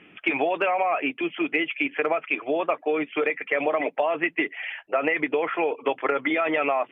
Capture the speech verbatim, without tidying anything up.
vodama i tu su dečki iz Hrvatskih voda koji su rekli da moramo paziti da ne bi došlo do probijanja na